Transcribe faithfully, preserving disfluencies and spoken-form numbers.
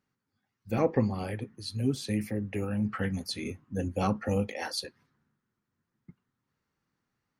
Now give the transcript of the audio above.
Valpromide is no safer during pregnancy than valproic acid.